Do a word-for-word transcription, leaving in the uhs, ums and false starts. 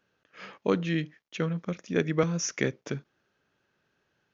Oggi c'è una partita di basket.